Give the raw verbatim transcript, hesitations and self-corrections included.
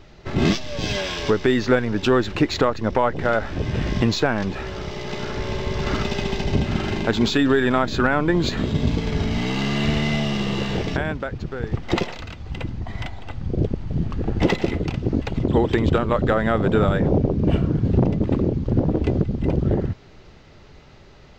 where B's learning the joys of kick-starting a bike uh, in sand. As you can see, really nice surroundings. And back to B. Poor things don't like going over, do they?